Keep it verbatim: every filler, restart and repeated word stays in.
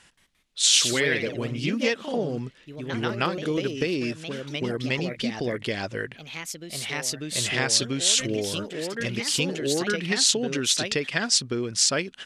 Swear that when you get home, you will not go to bathe where many people are gathered. And Hassebu swore, and the king ordered his soldiers to take Hassebu and cite